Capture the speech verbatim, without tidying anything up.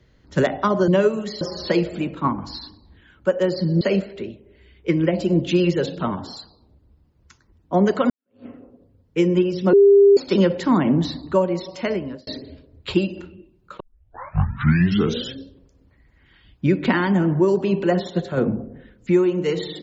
to let others know safely pass. But there's no safety in letting Jesus pass. On the contrary, in these most testing of times, God is telling us, keep close to Jesus. You can and will be blessed at home, viewing this